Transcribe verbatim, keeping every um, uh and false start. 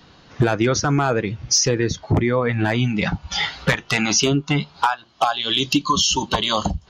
La diosa madre se descubrió en la India, perteneciente al Paleolítico Superior.